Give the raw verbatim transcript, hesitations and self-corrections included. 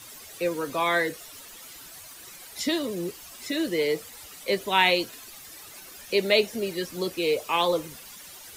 in regards to to this, it's like it makes me just look at all of